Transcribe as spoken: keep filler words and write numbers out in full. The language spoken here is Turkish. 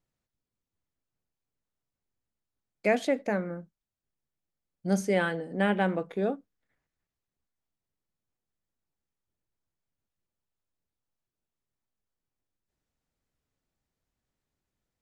Gerçekten mi? Nasıl yani? Nereden bakıyor?